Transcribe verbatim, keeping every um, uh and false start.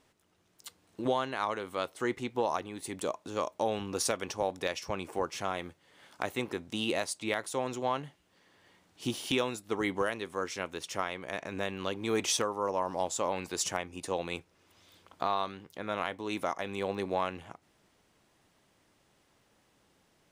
one out of uh, three people on YouTube to, to own the seven twelve dash twenty-four Chime. I think that the S D X owns one. He, he owns the rebranded version of this chime, and, and then like New Age Server Alarm also owns this chime, he told me. Um, and then I believe I'm the only one